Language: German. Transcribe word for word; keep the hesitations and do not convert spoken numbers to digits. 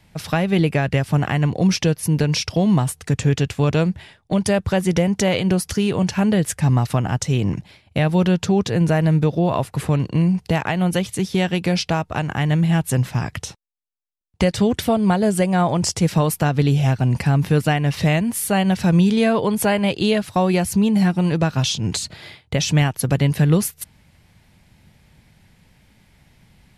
Freiwilliger, der von einem umstürzenden Strommast getötet wurde, und der Präsident der Industrie- und Handelskammer von Athen. Er wurde tot in seinem Büro aufgefunden. Der einundsechzigjährige starb an einem Herzinfarkt. Der Tod von Malle-Sänger und T V-Star Willi Herren kam für seine Fans, seine Familie und seine Ehefrau Jasmin Herren überraschend. Der Schmerz über den Verlust